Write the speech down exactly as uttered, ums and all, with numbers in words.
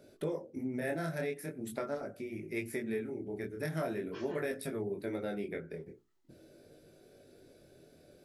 तो मैं ना हर एक से पूछता था कि एक सेब ले लूं, वो कहते थे हाँ ले लो, वो बड़े अच्छे लोग होते, मना नहीं करते।